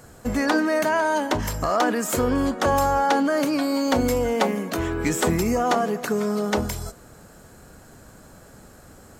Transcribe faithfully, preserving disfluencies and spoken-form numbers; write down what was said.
दिल मेरा और सुनता नहीं ये किसी और को।